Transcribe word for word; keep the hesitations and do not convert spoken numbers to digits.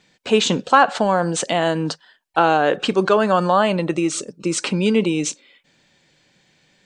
patient platforms and uh, people going online into these these communities.